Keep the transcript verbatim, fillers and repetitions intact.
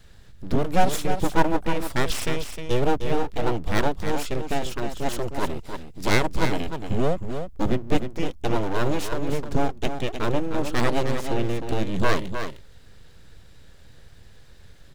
দুর্গের শিল্পকর্মটি ফার্সি, ইউরোপীয় এবং ভারতীয় শিল্পের সংশ্লেষণ করে, যার ফলে রূপ, অভিব্যক্তি এবং রঙে সমৃদ্ধ একটি অনন্য শাহজাহানি শৈলী তৈরি হয়।